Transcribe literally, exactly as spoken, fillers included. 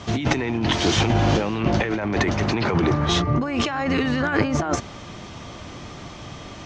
Yiğit'in elini tutuyorsun ve onun evlenme teklifini kabul ediyorsun. Bu hikayede üzülen insan